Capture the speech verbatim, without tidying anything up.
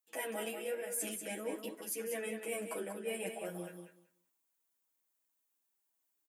en Bolivia, Brasil, Perú y posiblemente en Colombia y Ecuador.